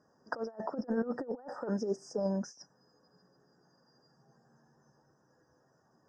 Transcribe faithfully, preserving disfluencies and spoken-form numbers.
because I couldn't look away from these things.